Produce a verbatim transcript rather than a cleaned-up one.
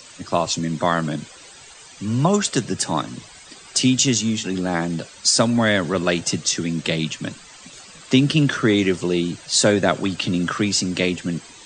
the classroom environment. Most of the time, teachers usually land somewhere related to engagement. Thinking creatively so that we can increase engagement